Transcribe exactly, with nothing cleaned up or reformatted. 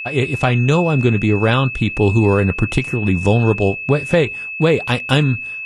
if I know I'm going to be around people who are in a particularly vulnerable way, way I, I'm